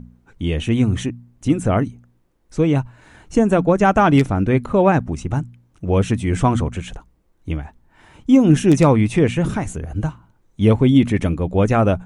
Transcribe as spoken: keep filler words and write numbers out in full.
也是应试，仅此而已。所以啊，现在国家大力反对课外补习班，我是举双手支持的。因为应试教育确实害死人的，也会抑制整个国家的